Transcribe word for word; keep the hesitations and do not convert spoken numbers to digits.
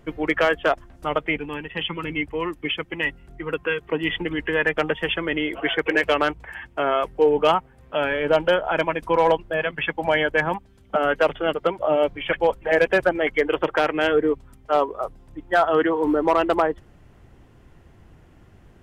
ഒരു കൂടിക്കാഴ്ച നടത്തിയിരുന്നു. അതിനുശേഷമാണ് ഇനിയിപ്പോൾ ബിഷപ്പിനെ ഇവിടുത്തെ പ്രജീഷിന്റെ വീട്ടുകാരെ കണ്ട ശേഷം ഇനി ബിഷപ്പിനെ കാണാൻ പോവുക. ഏതാണ്ട് അരമണിക്കൂറോളം നേരം ബിഷപ്പുമായി അദ്ദേഹം ചർച്ച നടത്തും. ബിഷപ്പ് നേരത്തെ തന്നെ കേന്ദ്ര സർക്കാരിന് ഒരു ഒരു മെമ്മോറാണ്ടം അയച്ചു